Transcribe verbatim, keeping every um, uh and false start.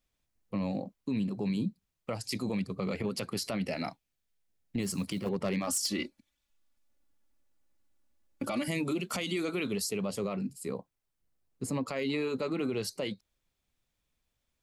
この海のゴミ、プラスチックゴミとかが漂着したみたいなニュースも聞いたことありますし、なんかあの辺ぐる海流がぐるぐるしてる場所があるんですよ。でその海流がぐるぐるした